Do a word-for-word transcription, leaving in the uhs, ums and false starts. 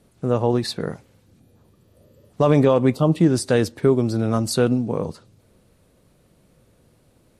and the Holy Spirit. Loving God, we come to you this day as pilgrims in an uncertain world.